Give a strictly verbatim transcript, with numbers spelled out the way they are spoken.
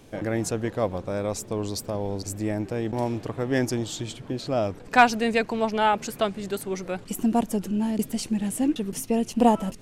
Granica wiekowa, teraz to już zostało zdjęte i mam trochę więcej niż trzydzieści pięć lat. W każdym wieku można przystąpić do służby. Jestem bardzo dumna, jesteśmy razem, żeby wspierać brata.